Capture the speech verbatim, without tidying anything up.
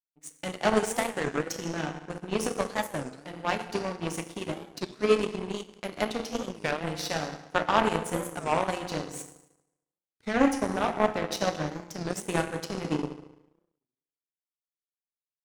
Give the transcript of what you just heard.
and Ellie Steinberger team up with musical husband and wife duo Musiquita to create a unique and entertaining family show for audiences of all ages. Parents will not want their children to miss the opportunity.